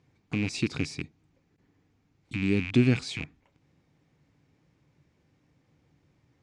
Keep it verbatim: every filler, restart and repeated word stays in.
en acier tressé. Il y a deux versions.